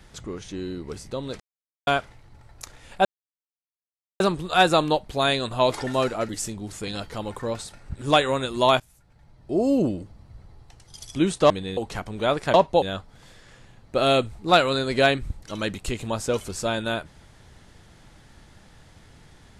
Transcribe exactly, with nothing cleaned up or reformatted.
Screw you, wasted Dominic. Uh, as I'm as I'm not playing on hardcore mode, every single thing I come across later on in life. Ooh, blue star in it. Cap. I'm glad the cap up now. But uh, later on in the game, I may be kicking myself for saying that.